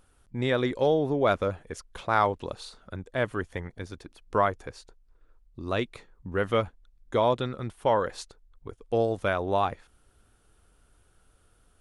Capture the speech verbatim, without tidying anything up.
Nearly all the weather is cloudless, and everything is at its brightest. Lake, river, garden and forest, with all their life.